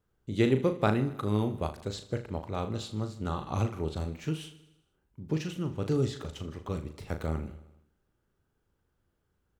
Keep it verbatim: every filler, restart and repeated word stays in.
ییٚلہ بہٕ پنٕنۍ کٲم وقتس پیٹھ مۄکلاونس منٛز نااہل روزان چھُس، بہٕ چھُس نہٕ وۄدٲسۍ گژھُن رُکٲوِتھ ہٮ۪کان۔